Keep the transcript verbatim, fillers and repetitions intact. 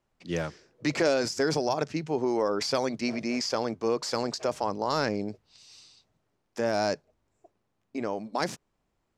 Yeah. Because there's a lot of people who are selling D V Ds, selling books, selling stuff online that, you know, my